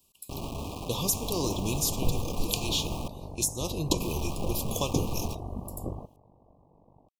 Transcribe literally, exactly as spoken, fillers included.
The hospital administrative application is not integrated with QuadraNet.